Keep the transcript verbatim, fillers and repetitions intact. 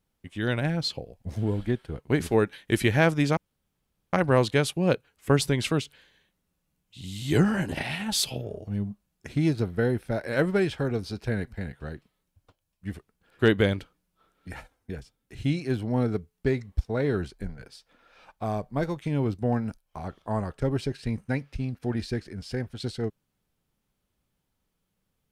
Like, you're an asshole. We'll get to it. Wait for it. If you have these eyebrows, guess what? First things first, you're an asshole. I mean, he is a very fat. Everybody's heard of Satanic Panic, right? You've... Great band. Yeah. Yes. He is one of the big players in this. Uh, Michael Kino was born uh, on October sixteenth, nineteen forty-six in San Francisco,